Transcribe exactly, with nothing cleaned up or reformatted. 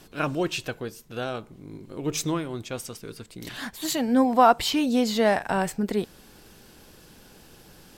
рабочий такой, да, ручной, он часто остается в тени. Слушай, ну вообще есть же, а, смотри,